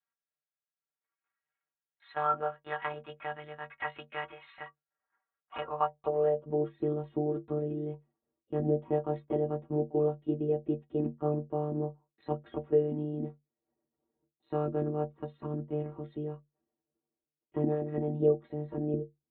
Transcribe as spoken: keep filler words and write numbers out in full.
Saga ja äiti kävelevät käsi kädessä. He ovat tulleet bussilla suurtorille, ja nyt he astelevat mukulakiviä pitkin kampaamo saksofööniin. Sagan vatsassa on perhosia. Tänään hänen hiuksensa